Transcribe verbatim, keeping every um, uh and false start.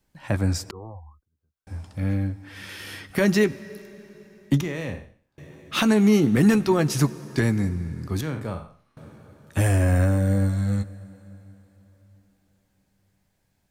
Heaven's Door. 예. 그러니까 이제 이게 한음이 몇 년 동안 지속되는 거죠. 그러니까 에...